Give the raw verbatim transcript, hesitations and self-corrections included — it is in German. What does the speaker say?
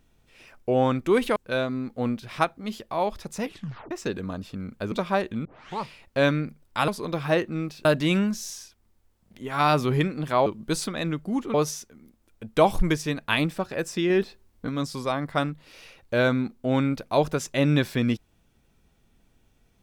Und durchaus, ähm, und hat mich auch tatsächlich gefesselt in manchen, also unterhalten. Ähm, alles unterhaltend, allerdings, ja, so hinten raus, bis zum Ende gut und aus, doch ein bisschen einfach erzählt, wenn man es so sagen kann. Ähm, und auch das Ende, finde ich,